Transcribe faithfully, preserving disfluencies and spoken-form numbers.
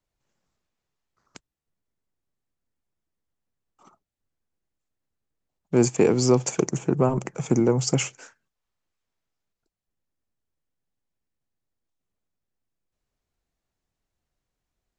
بس في بالظبط في ال- في المعمل في المستشفى.